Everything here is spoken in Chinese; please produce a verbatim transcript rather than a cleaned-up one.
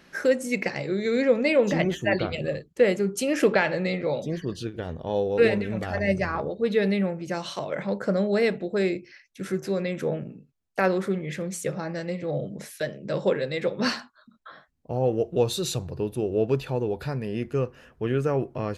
科技感，有有一种那种感金觉在里面属感的，的，对，就金属感的那种，金属质感的。哦，我我对，那种明白，我明白。穿戴甲，我会觉得那种比较好。然后可能我也不会就是做那种大多数女生喜欢的那种粉的或者那种吧。哦，我我是什么都做，我不挑的。我看哪一个，我就在呃